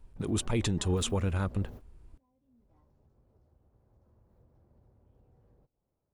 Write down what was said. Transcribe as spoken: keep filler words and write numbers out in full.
It was patent to us what had happened.